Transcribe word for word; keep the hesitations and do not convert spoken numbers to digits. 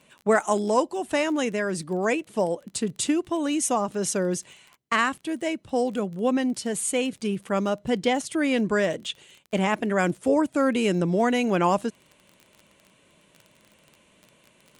where a local family there is grateful to two police officers after they pulled a woman to safety from a pedestrian bridge. It happened around four thirty in the morning when officers